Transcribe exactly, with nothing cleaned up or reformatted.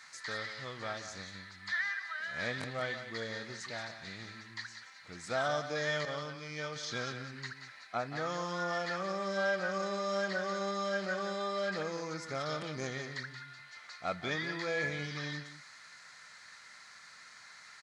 the horizon and right where the sky is. Cause out there on the ocean, I know, I know, I know, I know, I know, I know it's coming in. I've been waiting